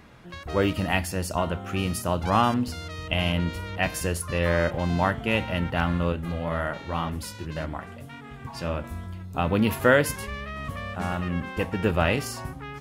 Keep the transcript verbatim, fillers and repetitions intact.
where you can access all the pre-installed ROMs and access their own market and download more ROMs through their market. So uh, when you first um, get the device,